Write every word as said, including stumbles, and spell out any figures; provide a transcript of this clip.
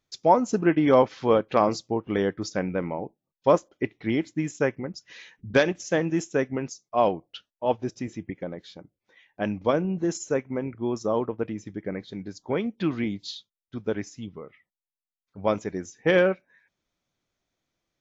responsibility of uh, transport layer to send them out. First, it creates these segments, then it sends these segments out of this T C P connection. And when this segment goes out of the T C P connection, it is going to reach to the receiver. Once it is here,